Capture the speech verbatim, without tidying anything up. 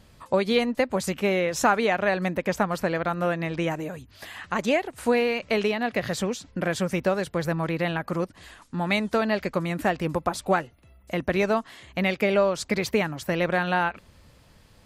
oyente, pues sí que sabía realmente que estamos celebrando en el día de hoy. Ayer fue el día en el que Jesús resucitó después de morir en la cruz, momento en el que comienza el tiempo pascual, el periodo en el que los cristianos celebran la